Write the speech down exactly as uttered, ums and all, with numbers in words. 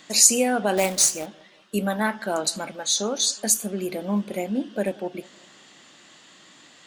Exercia a València i manà que els marmessors establiren un premi per a publicar.